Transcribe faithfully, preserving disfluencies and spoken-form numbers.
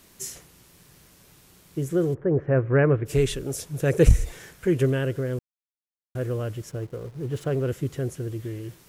these little things have ramifications. In fact, they're pretty dramatic ramifications of the hydrologic cycle. They're just talking about a few tenths of a degree.